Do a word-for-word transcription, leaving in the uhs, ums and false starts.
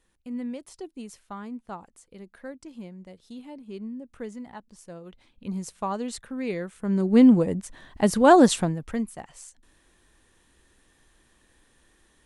In the midst of these fine thoughts, it occurred to him that he had hidden the prison episode in his father's career from the Winwoods as well as from the princess.